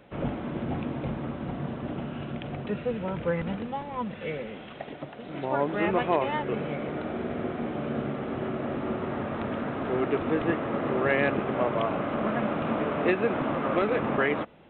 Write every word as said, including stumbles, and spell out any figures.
This is where Brandon's mom is. This is Mom's where in the hospital. Go to visit grandmama. Isn't, wasn't Grace